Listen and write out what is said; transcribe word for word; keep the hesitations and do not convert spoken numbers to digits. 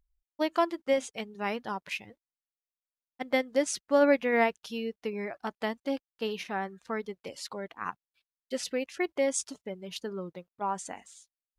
Click on this invite option, and then this will redirect you to your authentication for the Discord app. Just wait for this to finish the loading process.